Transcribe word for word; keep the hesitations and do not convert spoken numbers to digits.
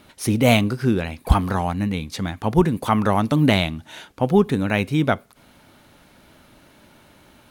สีแดงก็คืออะไรความร้อนนั่นเองใช่ไหมพอพูดถึงความร้อนต้องแดงพอพูดถึงอะไรที่แบบ